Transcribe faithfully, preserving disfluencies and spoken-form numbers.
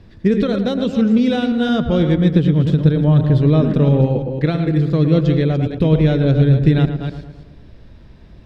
Direttore, andando sul Milan, poi ovviamente ci concentreremo anche sull'altro grande risultato di oggi, che è la vittoria della Fiorentina